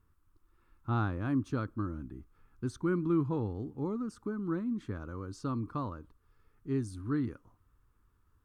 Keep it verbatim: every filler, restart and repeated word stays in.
Hi, I'm Chuck Marundi. The Sequim Blue Hole, or the Sequim Rain Shadow as some call it, is real.